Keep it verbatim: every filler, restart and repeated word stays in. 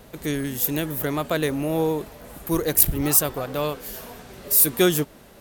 Que je n'ai vraiment pas les mots pour exprimer ça, quoi. Donc, ce que je